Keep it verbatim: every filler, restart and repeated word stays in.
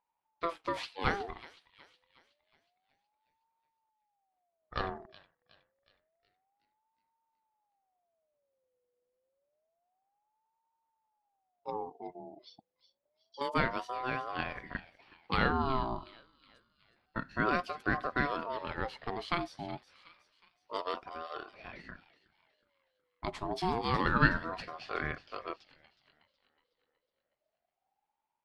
重庆也有城市。